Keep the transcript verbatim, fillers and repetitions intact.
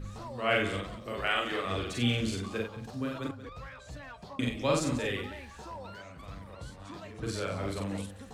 riders around you on other teams, and that when, when it wasn't a, oh my God, I'm finally crossing the line. It was, uh, I was almost